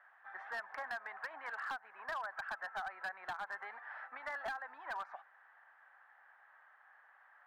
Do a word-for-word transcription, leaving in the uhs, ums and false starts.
الإسلام كان من بين الحاضرين، وتحدث أيضا إلى عدد من الإعلاميين والصحفيين